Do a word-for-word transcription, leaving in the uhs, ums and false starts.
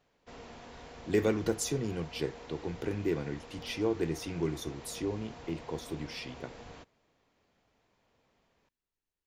Le valutazioni in oggetto comprendevano il T C O delle singole soluzioni e il costo di uscita.